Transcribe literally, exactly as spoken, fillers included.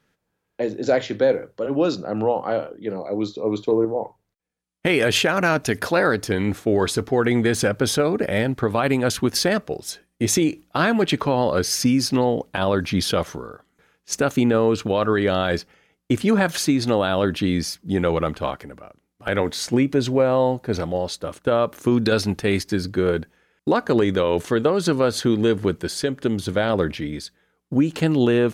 is actually better. But it wasn't. I'm wrong. I, you know, I was I was totally wrong. Hey, a shout out to Claritin for supporting this episode and providing us with samples. You see, I'm what you call a seasonal allergy sufferer. Stuffy nose, watery eyes. If you have seasonal allergies, you know what I'm talking about. I don't sleep as well because I'm all stuffed up. Food doesn't taste as good. Luckily, though, for those of us who live with the symptoms of allergies, we can live